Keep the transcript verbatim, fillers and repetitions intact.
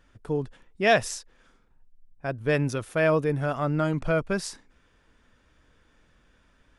called Yes. Had Venza failed in her unknown purpose?